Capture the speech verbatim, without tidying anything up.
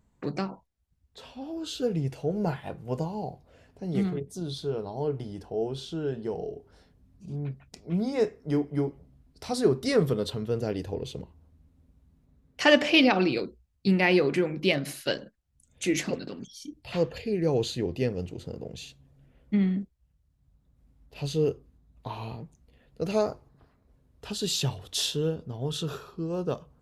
不到。超市里头买不到，但也可以嗯，自制，然后里头是有，嗯，面有有，它是有淀粉的成分在里头的是吗？它的配料里有应该有这种淀粉制成的东西。它的配料是有淀粉组成的东西，嗯，它是啊，那它它是小吃，然后是喝的，